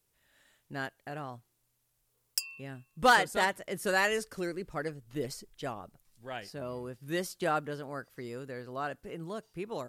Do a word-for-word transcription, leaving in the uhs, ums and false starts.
Not at all. Yeah. But so that's and so that is clearly part of this job. Right. So if this job doesn't work for you, there's a lot of and look, people are